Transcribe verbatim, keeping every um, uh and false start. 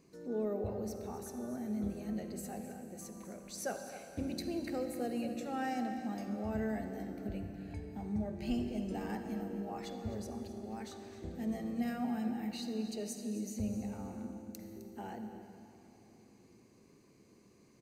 for what was possible, and in the end I decided on this approach. So in between coats, letting it dry and applying water, and then putting um, more paint in that in a wash, a horizontal wash. And then now I'm actually just using um, uh,